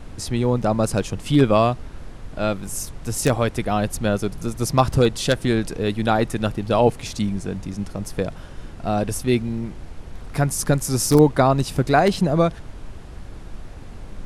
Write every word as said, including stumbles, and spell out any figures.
Millionen damals halt schon viel war. Äh, das, das ist ja heute gar nichts mehr. Also das, das macht heute Sheffield äh, United, nachdem sie aufgestiegen sind, diesen Transfer. Äh, deswegen kannst, kannst du das so gar nicht vergleichen, aber